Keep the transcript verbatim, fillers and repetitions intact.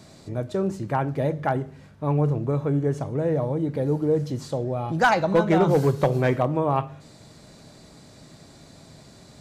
然後將時間計一計，啊，我同佢去嘅時候咧，又可以計到幾多節數啊？而家係咁樣㗎，嗰幾多個活動係咁啊嘛。